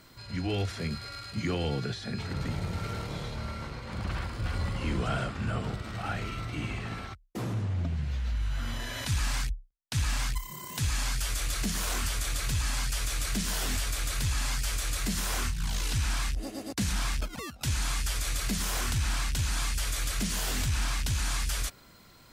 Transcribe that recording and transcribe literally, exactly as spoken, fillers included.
You all think you're the center of the universe. You have no idea.